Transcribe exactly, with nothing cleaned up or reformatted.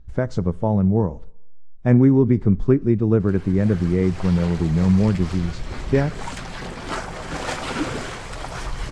effects of a fallen world. And we will be completely delivered at the end of the age when there will be no more disease, death,